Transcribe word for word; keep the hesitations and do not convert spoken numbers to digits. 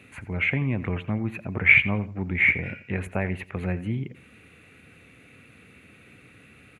Соглашение должно быть обращено в будущее и оставить позади